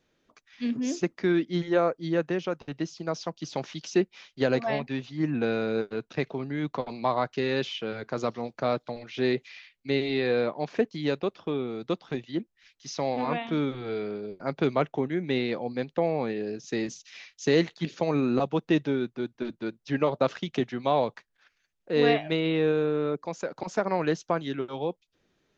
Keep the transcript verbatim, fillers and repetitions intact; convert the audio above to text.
Mhm. C'est qu'il y a, il y a déjà des destinations qui sont fixées. Il y a les Ouais. grandes villes euh, très connues comme Marrakech, euh, Casablanca, Tanger. Mais euh, en fait, il y a d'autres d'autres villes qui sont un Ouais. peu, euh, un peu mal connues, mais en même temps, euh, c'est, c'est elles qui font la beauté de, de- de- de- du nord d'Afrique et du Maroc. Et- Ouais. mais euh, concer- concernant l'Espagne et l'Europe,